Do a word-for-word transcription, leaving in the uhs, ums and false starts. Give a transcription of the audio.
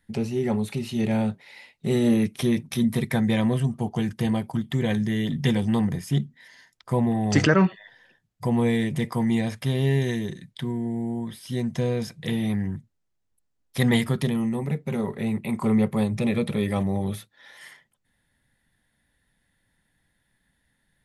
Entonces, digamos, quisiera eh, que, que intercambiáramos un poco el tema cultural de, de los nombres, ¿sí? Sí, Como, claro. como de, de comidas que tú sientas em, que en México tienen un nombre, pero en, en Colombia pueden tener otro, digamos.